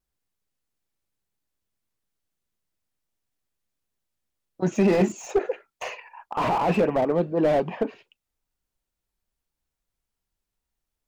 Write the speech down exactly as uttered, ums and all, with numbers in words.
وسي اس. عشر معلومات بلا هدف.